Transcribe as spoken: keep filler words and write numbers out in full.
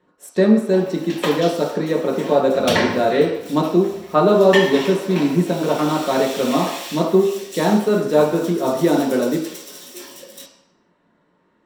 stem cell ಚಿಕಿತ್ಸೆಯ ಸಕ್ರಿಯ ಪ್ರತಿಪಾದಕರಾಗಿದ್ದಾರೆ ಮತ್ತು ಹಲವಾರು ಯಶಸ್ವಿ ನಿಧಿ ಸಂಗ್ರಹಣಾ ಕಾರ್ಯಕ್ರಮ ಮತ್ತು ಕ್ಯಾನ್ಸರ್ ಜಾಗೃತಿ ಅಭಿಯಾನಗಳಲ್ಲಿ